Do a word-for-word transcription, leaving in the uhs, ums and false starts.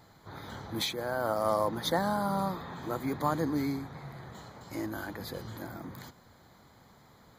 Michelle, Michelle, love you abundantly. And uh, like I said, um,